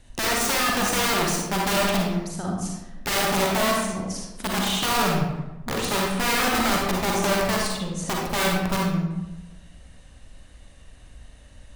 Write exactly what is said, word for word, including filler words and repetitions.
They sat desirous of availing themselves by their vessels for the shame which they proud enough because their questions had thrown upon them.